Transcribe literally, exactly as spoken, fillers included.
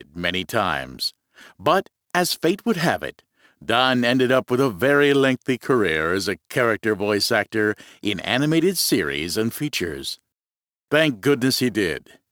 many times. But, as fate would have it, Don ended up with a very lengthy career as a character voice actor in animated series and features. Thank goodness he did,